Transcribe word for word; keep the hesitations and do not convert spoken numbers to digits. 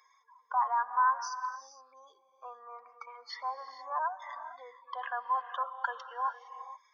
Para más Indy, en el tercer día del terremoto cayó